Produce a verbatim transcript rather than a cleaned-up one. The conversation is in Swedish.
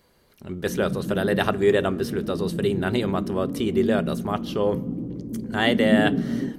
beslöt oss för det. Eller det hade vi ju redan beslutat oss för innan i och med att det var tidig lördagsmatch. Så nej, det